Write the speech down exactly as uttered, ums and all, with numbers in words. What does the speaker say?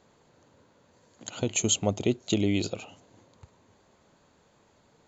хочу смотреть телевизор